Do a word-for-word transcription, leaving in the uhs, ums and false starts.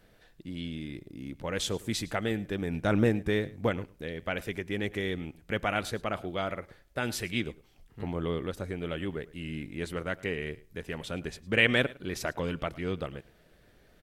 Y, y por eso físicamente, mentalmente, bueno, eh, parece que tiene que prepararse para jugar tan seguido como lo, lo está haciendo la Juve. Y, y es verdad que, decíamos antes, Bremer le sacó del partido totalmente.